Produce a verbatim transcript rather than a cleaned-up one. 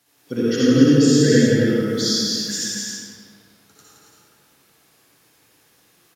but a tremendous strain on our statistics.